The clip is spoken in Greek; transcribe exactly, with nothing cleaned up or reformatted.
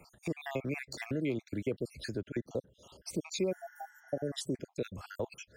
μια καινούργια λειτουργία που έφτιαξε το Twitter, στην ουσία αγωνιστεί το Clubhouse